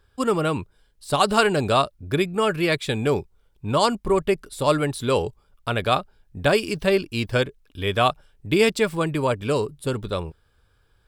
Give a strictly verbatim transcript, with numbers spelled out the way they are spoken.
కావున మనం సాధారణంగా గ్రిగ్నార్డ్ రియాక్షన్ ను నాన్ ప్రోటిక్ సాల్వెంట్స్ లో అనగా డైఇథైల్ ఈథర్ లేదా డిహెచ్ఎఫ్ వంటి వాటిలో జరుపుతాము.